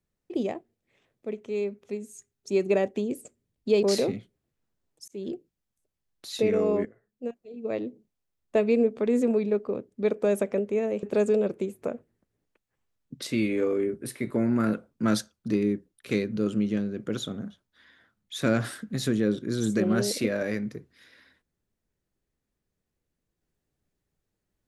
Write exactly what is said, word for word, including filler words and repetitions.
iría, porque pues si es gratis y hay oro, Sí, sí, sí, pero obvio. no sé, igual. También me parece muy loco ver toda esa cantidad de detrás de un artista. Sí, obvio. Es que como más, más de que dos millones de personas. O sea, eso ya es, eso es Sí, demasiada gente.